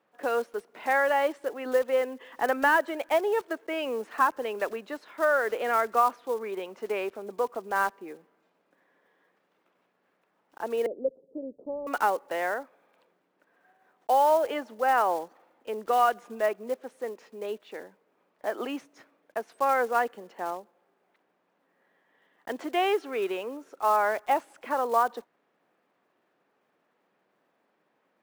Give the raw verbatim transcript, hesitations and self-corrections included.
coast, this paradise that we live in, and imagine any of the things happening that we just heard in our gospel reading today from the book of Matthew. I mean, it looks pretty calm out there. All is well in God's magnificent nature, at least as far as I can tell. And today's readings are eschatological.